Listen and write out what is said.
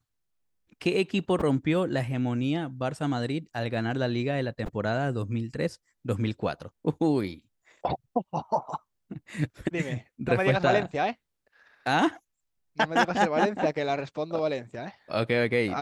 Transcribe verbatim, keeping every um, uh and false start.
¿Qué equipo rompió la hegemonía Barça-Madrid al ganar la Liga de la temporada dos mil tres dos mil cuatro? Uy. Dime, no me digas Respuesta. Valencia, ¿eh? ¿Ah? No me digas de Valencia, que la respondo Valencia, ¿eh? Ok, ok.